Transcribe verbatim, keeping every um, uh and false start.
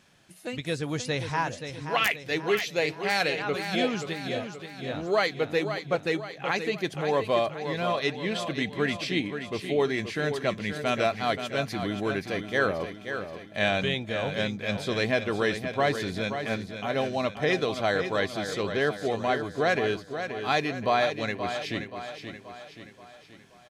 Because they wish they had it. Right, they wish they had it, but used it yet. Yeah. Right, but they, but they. I think it's more of a. You know, it used to be pretty cheap before the insurance companies found out how expensive we were to take care of, and and and so they had to raise the prices, and and I don't want to pay those higher prices, so therefore my regret is I didn't buy it when it was cheap.